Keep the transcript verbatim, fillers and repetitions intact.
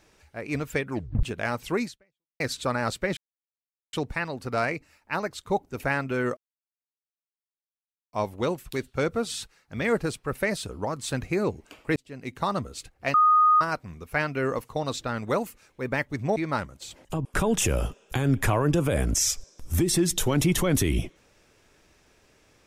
uh, in a federal budget. Our three guests on our special panel today: Alex Cook, the founder of Wealth with Purpose; Emeritus Professor Rod St Hill, Christian economist; and Martin, the founder of Cornerstone Wealth. We're back with more in a few moments. Of culture and current events. This is twenty twenty.